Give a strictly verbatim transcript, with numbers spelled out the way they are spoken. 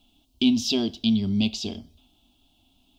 insert in your mixer.